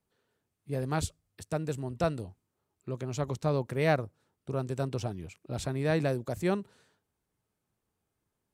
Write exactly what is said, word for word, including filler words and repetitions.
Y además están desmontando lo que nos ha costado crear durante tantos años. La sanidad y la educación